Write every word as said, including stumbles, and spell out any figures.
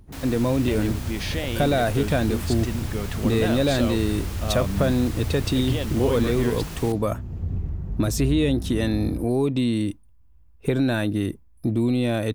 nde mawndi on kala hitande fuu nde ñalande capan e tati go'o lewru october masihiyanki en woodi hirnaange duniya e